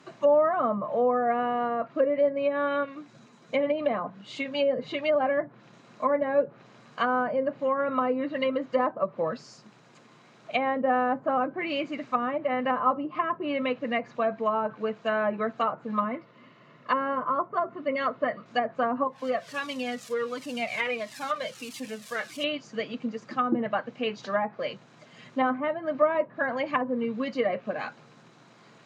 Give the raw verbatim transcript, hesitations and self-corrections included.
forum or uh, put it in the um in an email. Shoot me shoot me a letter or a note uh, in the forum. My username is Death, of course, and uh, so I'm pretty easy to find. And uh, I'll be happy to make the next weblog with uh, your thoughts in mind. Uh, also, something else that that's uh, hopefully upcoming is we're looking at adding a comment feature to the front page so that you can just comment about the page directly. Now, Heavenly Bride currently has a new widget I put up.